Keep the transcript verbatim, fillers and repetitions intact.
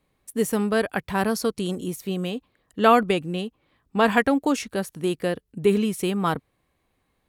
دسمبر اٹھارہ سو تین عیسوی میں لارڈ بیگ نے مرہٹوں کو شکست دے کر دہلی سے مار